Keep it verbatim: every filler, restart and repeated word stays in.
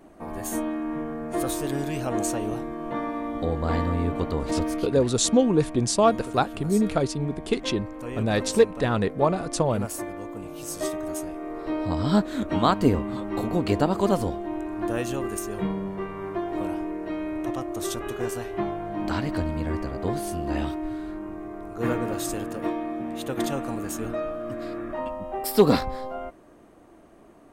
です。そしてルール違反の際はお前の言うことを一つ聞く。But there was a small lift inside the flat communicating with the kitchen, and they had slipped down it one at a time. はあ、待てよ、ここ下駄箱だぞ。大丈夫ですよ。ほら、パパッとしちゃってください。誰かに見られたらどうすんだよ。グダグダしてると人来ちゃうかもですよ。クソが。